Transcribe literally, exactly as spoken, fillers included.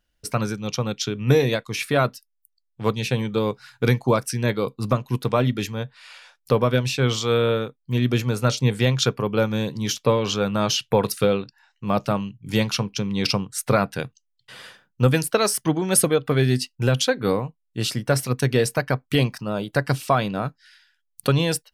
Stany Zjednoczone, czy my jako świat w odniesieniu do rynku akcyjnego zbankrutowalibyśmy, to obawiam się, że mielibyśmy znacznie większe problemy niż to, że nasz portfel ma tam większą czy mniejszą stratę. No więc teraz spróbujmy sobie odpowiedzieć, dlaczego, jeśli ta strategia jest taka piękna i taka fajna, to nie jest